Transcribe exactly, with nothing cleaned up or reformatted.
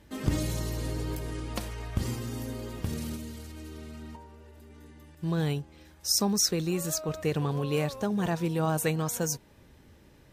Mãe, somos felizes por ter uma mulher tão maravilhosa em nossas vidas.